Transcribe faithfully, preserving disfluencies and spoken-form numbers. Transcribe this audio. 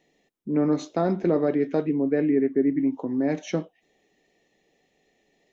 Nonostante la varietà di modelli reperibili in commercio,